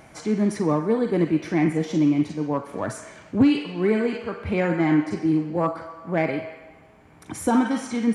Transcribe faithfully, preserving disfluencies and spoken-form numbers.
students who are really going to be transitioning into the workforce. We really prepare them to be work ready. Some of the students